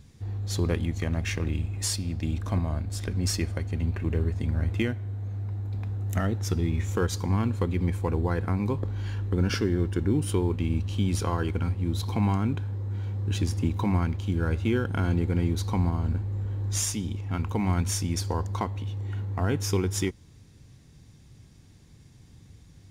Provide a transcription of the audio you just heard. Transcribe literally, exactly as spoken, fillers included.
so that you can actually see the commands. Let me see if I can include everything right here. Alright, so the first command, forgive me for the wide angle, we're going to show you what to do. So the keys are, you're going to use command, which is the command key right here, and you're going to use command C, and command C is for copy. Alright, so let's see.